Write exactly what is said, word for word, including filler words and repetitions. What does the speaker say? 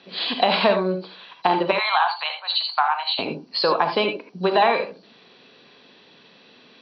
Um, and the very last bit was just vanishing. So I think without